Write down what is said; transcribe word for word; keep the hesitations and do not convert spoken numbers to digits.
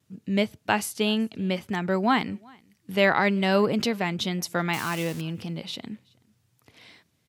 Myth-busting myth number one. There are no interventions for my autoimmune condition.